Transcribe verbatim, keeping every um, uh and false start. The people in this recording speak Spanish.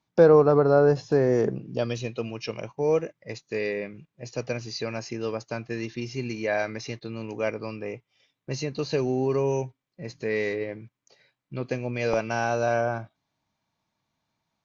Pero la verdad, este, ya me siento mucho mejor. Este, esta transición ha sido bastante difícil y ya me siento en un lugar donde me siento seguro, este, no tengo miedo a nada.